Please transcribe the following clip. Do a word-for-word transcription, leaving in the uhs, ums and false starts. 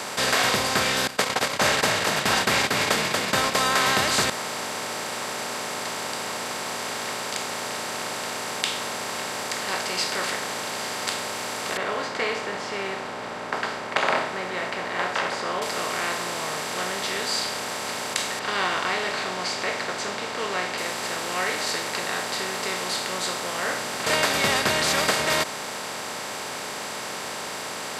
That tastes perfect. But I always taste and see, maybe I can add some salt or add more lemon juice. Uh, I like hummus thick, but some people like it uh, watery, so you can add two tablespoons of water.